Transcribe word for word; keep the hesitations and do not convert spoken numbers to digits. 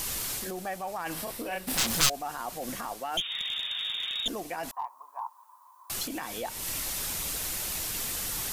รู้ไหมเมื่อวานเพื่อนโทรมาหาผมถามว่าสรุปงานแต่งมึงอะที่ไหนอะ